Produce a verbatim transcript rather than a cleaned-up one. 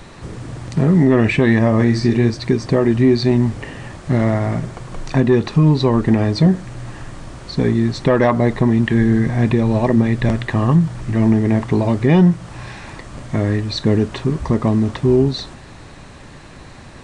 I'm going to show you how easy it is to get started using uh, Ideal Tools Organizer. So you start out by coming to ideal automate dot com. You don't even have to log in. Uh, you just go to click on the tools